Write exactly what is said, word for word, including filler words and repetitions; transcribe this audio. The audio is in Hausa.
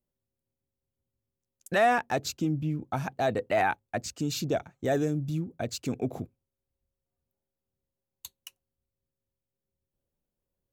ɗaya a cikin biyu a haɗa da ɗaya a cikin shida ya zama biyu a cikin uku.